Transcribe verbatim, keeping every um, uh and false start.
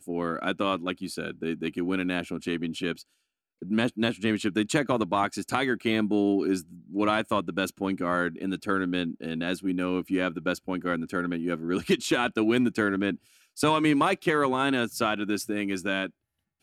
for. I thought, like you said, they, they could win a national championships. National championship. They check all the boxes. Tiger Campbell is what I thought the best point guard in the tournament. And as we know, if you have the best point guard in the tournament, you have a really good shot to win the tournament. So, I mean, my Carolina side of this thing is that